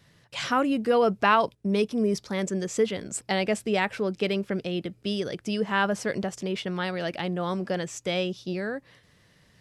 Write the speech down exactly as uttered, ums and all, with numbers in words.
How do you go about making these plans and decisions? And I guess the actual getting from A to B, like, do you have a certain destination in mind where you're like, I know I'm going to stay here?